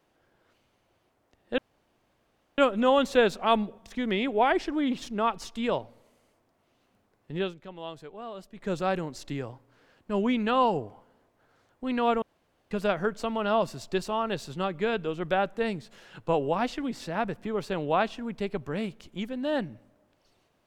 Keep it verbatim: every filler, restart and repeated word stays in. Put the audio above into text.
It, you know, no one says, um, excuse me, why should we not steal? And he doesn't come along and say, well, it's because I don't steal. No, we know. We know I don't because that hurts someone else. It's dishonest. It's not good. Those are bad things. But why should we Sabbath? People are saying, why should we take a break? Even then.